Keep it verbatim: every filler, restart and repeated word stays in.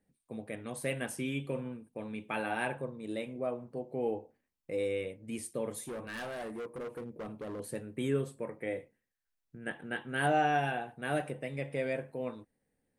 como que no sé, nací con, con mi paladar, con mi lengua un poco eh, distorsionada, yo creo que en cuanto a los sentidos, porque na- na- nada, nada que tenga que ver con